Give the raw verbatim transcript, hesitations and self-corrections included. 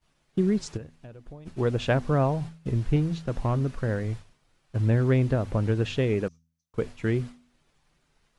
He reached it at a point where the chaparral impinged upon the prairie, and there reined up under the shade of a quit tree.